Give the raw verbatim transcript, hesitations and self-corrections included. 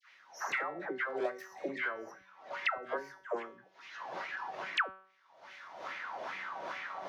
Some people like seagulls, others don't.